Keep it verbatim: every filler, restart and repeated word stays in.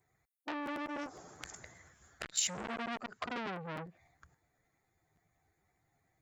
Почему много крови?